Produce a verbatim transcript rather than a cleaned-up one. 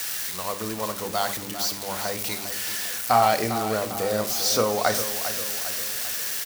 You know, I really want to go back and do some more hiking uh, in and around Banff. So I.